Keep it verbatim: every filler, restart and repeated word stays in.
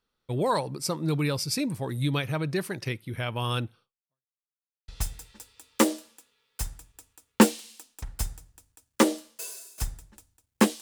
a world, but something nobody else has seen before. You might have a different take you have on.